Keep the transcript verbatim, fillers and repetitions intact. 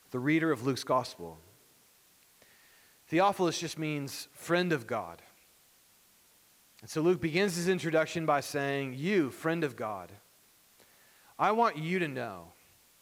the reader of Luke's gospel. Theophilus just means friend of God. And so Luke begins his introduction by saying, you, friend of God, I want you to know